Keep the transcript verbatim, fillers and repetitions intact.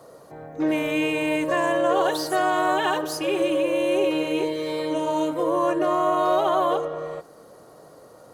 Μεγαλώσαψη